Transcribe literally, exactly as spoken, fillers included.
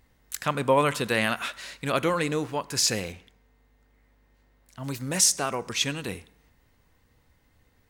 Can't be bothered today, and you know, I don't really know what to say. And we've missed that opportunity.